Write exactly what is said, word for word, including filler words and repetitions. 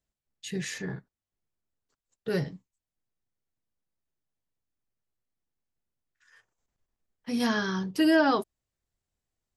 确实，对。哎呀，这个